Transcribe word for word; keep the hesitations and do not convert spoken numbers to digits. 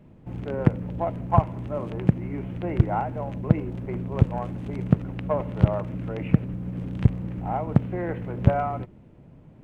Uh, what possibilities do you see? I don't believe people are going to be for compulsory arbitration. I would seriously doubt